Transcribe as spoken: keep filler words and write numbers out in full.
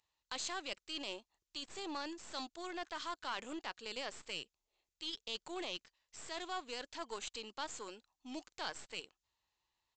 अशा व्यक्तीने तिचे मन संपूर्णतः काढून टाकलेले असते. ती एकूण एक सर्व व्यर्थ गोष्टींपासून मुक्त असते.